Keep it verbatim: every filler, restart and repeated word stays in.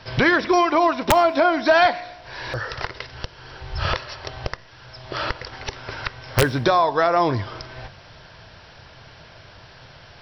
Deer's going towards the pontoon, Zach. There's a dog right on him.